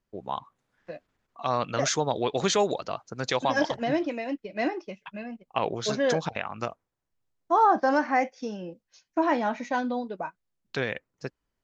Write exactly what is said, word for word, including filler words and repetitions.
五吗？对。呃，能说吗？我我会说我的，咱能交换吗？没没问题，没问题，没问题，没问题。啊，我是我是中海洋的。哦，咱们还挺，中海洋是山东对吧？对，在